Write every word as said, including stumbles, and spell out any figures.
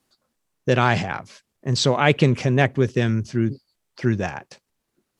that I have. And so I can connect with them through, through that.